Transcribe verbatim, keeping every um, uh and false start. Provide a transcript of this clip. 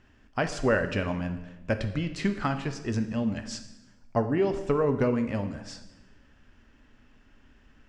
I swear, gentlemen, that to be too conscious is an illness, a real thoroughgoing illness.